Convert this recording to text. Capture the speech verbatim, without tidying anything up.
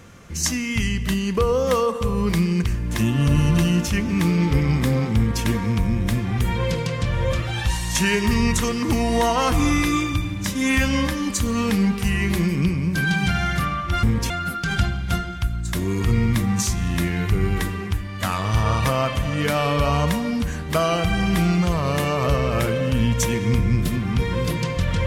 四边无云，天清清，青春欢喜，青春景，春色加添咱。